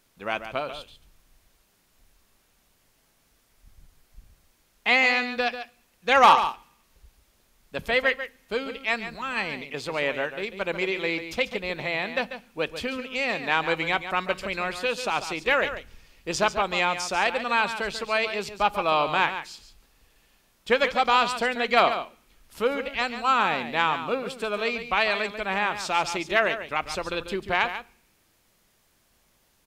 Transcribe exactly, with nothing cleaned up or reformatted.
They're at the post. And they're off. The favorite, Food and Wine, is away alertly, but immediately taken in hand with Tune In. Now moving up from between horses, Saucy Derrick is up on the outside, and the last horse away is Buffalo Max. To the clubhouse turn they go. Food and Wine now moves to the lead by a length and a half. Saucy Derrick drops over to the two path.